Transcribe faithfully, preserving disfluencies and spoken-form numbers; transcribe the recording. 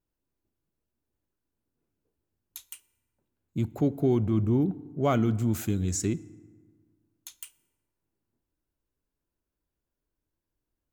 Ìkòkò òdòdó wà lójú fèrèsé.